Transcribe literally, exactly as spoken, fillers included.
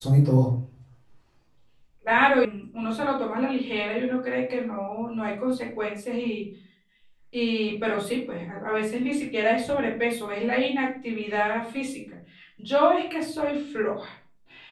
son y todo. Claro, y uno se lo toma a la ligera y uno cree que no, no hay consecuencias y, y pero sí, pues a, a veces ni siquiera es sobrepeso, es la inactividad física. Yo es que soy floja.